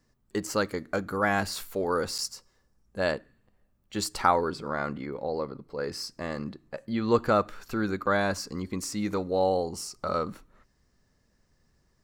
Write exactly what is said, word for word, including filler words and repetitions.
it's like a, a grass forest that just towers around you all over the place. And you look up through the grass and you can see the walls of